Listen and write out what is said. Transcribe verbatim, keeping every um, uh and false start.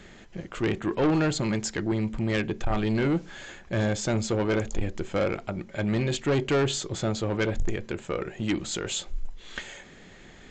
creator owner som vi inte ska gå in på mer i detalj nu. Eh, sen så har vi rättigheter för ad- administrators och sen så har vi rättigheter för users.